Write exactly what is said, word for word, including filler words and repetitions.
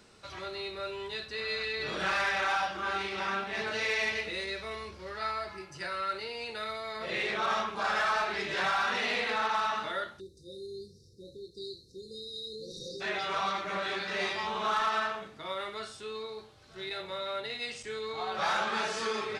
आत्मनि मन्यते आत्मनि मन्यते एवं पुराभिध्यानेन एवं पुराभिध्यानेन कर्मसु क्रियमाणेषु कर्मसु